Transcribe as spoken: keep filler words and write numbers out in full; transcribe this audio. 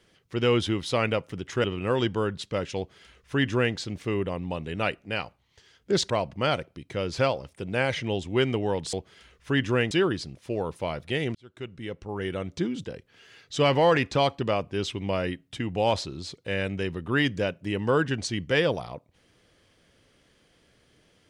for those who have signed up for the trip of an early bird special, free drinks and food on Monday night. Now, this is problematic because, hell, if the Nationals win the World Series, free drink series in four or five games, there could be a parade on Tuesday. So I've already talked about this with my two bosses, and they've agreed that the emergency bailout